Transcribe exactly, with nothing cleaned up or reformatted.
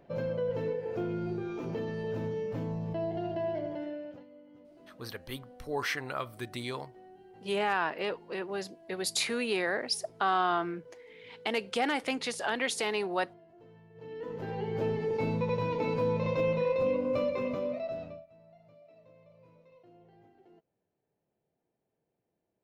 Was it a big portion of the deal? Yeah, it it was it was two years. Um, and again, I think just understanding what